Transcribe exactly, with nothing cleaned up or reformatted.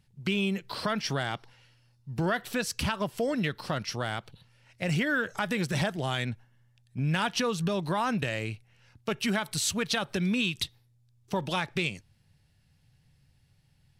bean Crunchwrap, breakfast California Crunchwrap, and here I think is the headline, Nachos Mil Grande, but you have to switch out the meat for black bean.